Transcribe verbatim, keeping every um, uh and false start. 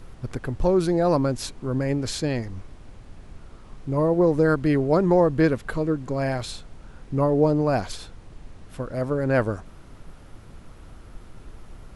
but the composing elements remain the same. Nor will there be one more bit of colored glass, nor one less, forever and ever.